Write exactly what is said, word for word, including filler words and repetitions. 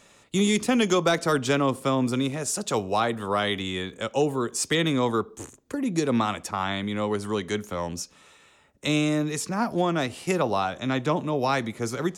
You you tend to go back to Argento films, and he has such a wide variety, over spanning over a pretty good amount of time, you know, with really good films. And it's not one I hit a lot, and I don't know why, because every